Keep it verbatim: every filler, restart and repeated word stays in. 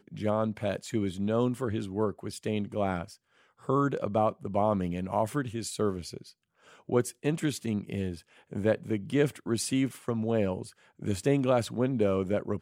John Petz, who is known for his work with stained glass, heard about the bombing and offered his services. What's interesting is that the gift received from Wales, the stained glass window that